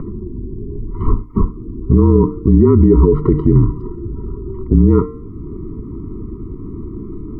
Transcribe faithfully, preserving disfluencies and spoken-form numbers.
Но я б ехал с таким. У меня